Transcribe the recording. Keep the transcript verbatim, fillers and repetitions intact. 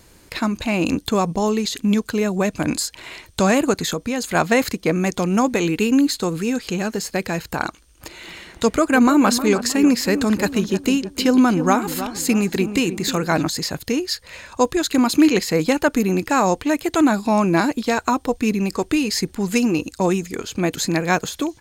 Campaign to Abolish Nuclear Weapons, το έργο της οποίας βραβεύτηκε με το Νόμπελ Ειρήνης το δύο χιλιάδες δεκαεπτά. Το πρόγραμμά μας φιλοξένησε τον καθηγητή Tilman Ruff, συνιδρυτή της οργάνωσης αυτής, ο οποίος και μας μίλησε για τα πυρηνικά όπλα και τον αγώνα για αποπυρηνικοποίηση που δίνει ο ίδιος με τους συνεργάτες του